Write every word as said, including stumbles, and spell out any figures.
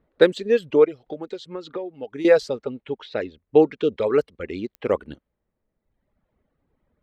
تٔمۍ سٕنٛدِس دورِ حکوٗمتَس منٛز گوٚو موغلیہ سلطنتُک سائز بوٚڑ تہٕ دولت بڑیٛیہِ ترٛۄگنہٕ۔